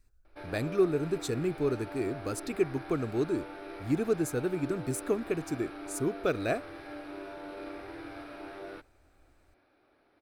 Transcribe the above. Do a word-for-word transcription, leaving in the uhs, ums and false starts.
பெங்களூர்ல இருந்து சென்னை போறதுக்கு பஸ் டிக்கெட் புக் பண்ணும்போது இருபது சதவிகிதம் டிஸ்கவுண்ட் கிடைச்சது, சூப்பர்ல!